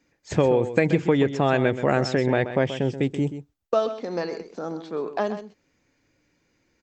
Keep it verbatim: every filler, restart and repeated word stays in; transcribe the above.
So thank you for your time and for answering my questions, Vicky. Welcome, Alessandro. And